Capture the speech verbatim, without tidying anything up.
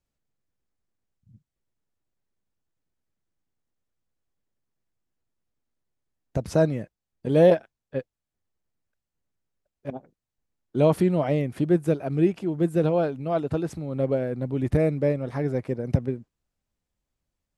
طب ثانيه، اللي هي اللي هو في نوعين، في بيتزا الامريكي وبيتزا اللي هو النوع الايطالي اسمه ناب... نابوليتان باين ولا حاجه زي كده، انت ب...